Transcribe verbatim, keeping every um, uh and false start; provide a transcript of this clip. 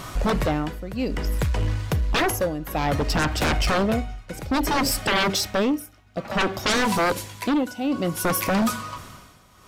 put down for use. Also inside the Chop Chop trailer is plenty of storage space, a Coke Cloudbook entertainment system,